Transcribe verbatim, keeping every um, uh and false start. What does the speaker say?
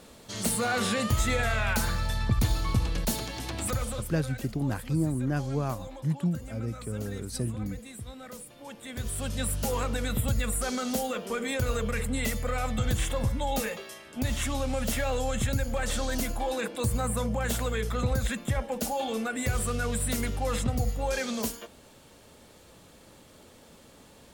За життя. La place du piéton n'a rien à voir du tout avec euh, celle du... Відсутні спогади, відсутні все минуле. Повірили брехні і правду відштовхнули. Не чули, мовчали, очі не бачили ніколи. Хто з нас завбачливий, коли життя по колу нав'язане усім і кожному порівну.